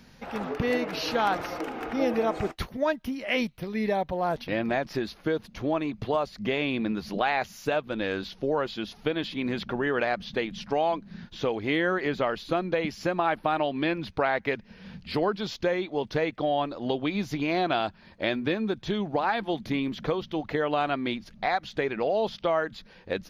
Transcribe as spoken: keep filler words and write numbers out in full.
Taking big shots. He ended up with twenty-eight to lead Appalachian. And that's his fifth twenty-plus game in this last seven as Forrest is finishing his career at App State strong. So here is our Sunday semifinal men's bracket. Georgia State will take on Louisiana, and then the two rival teams, Coastal Carolina meets App State. It all starts at